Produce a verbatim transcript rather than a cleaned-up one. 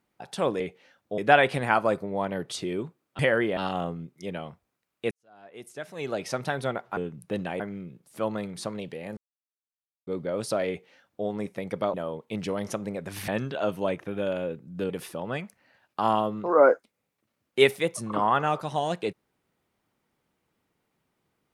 uh, totally. That I can have like one or two. Very, um, you know, it's uh, it's definitely like sometimes on uh, the night I'm filming so many bands, go go. So I only think about, you know, enjoying something at the end of like the the, the filming. Um, right. If it's non-alcoholic, it